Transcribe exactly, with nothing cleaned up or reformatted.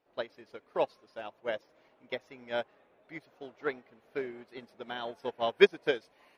places across the southwest and getting uh, beautiful drink and food into the mouths of our visitors.